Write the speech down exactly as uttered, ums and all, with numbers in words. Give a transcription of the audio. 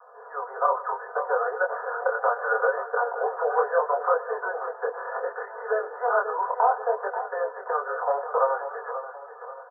Il y aura autour du Sakharine, dans la vallée, un gros pourvoyeur d'emploi saisonnier. Et puis, il aime Cyrano, ancien capitaine du quinze de France, sera l'invité.